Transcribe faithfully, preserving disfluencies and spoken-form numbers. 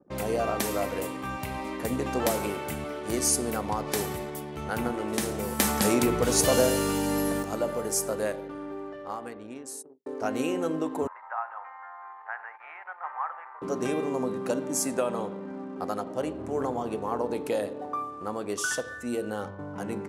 ತಯಾರಾಗುವುದಾದರೆ ಖಂಡಿತವಾಗಿ ಯೇಸುವಿನ ಮಾತು ನನ್ನನ್ನು ನಿನ್ನನ್ನು ಧೈರ್ಯಪಡಿಸ್ತದೆ, ಬಲಪಡಿಸ್ತದೆ. ಆಮೇಲೆ ಯೇಸು ತಾನೇನಂದುಕೊಂಡಿದ್ದಾನೋ, ತನ್ನ ಏನನ್ನ ಮಾಡಬೇಕು ಅಂತ ದೇವರು ನಮಗೆ ಕಲ್ಪಿಸಿದ್ದಾನೋ ಅದನ್ನು ಪರಿಪೂರ್ಣವಾಗಿ ಮಾಡೋದಕ್ಕೆ ನಮಗೆ ಶಕ್ತಿಯನ್ನು ಅನು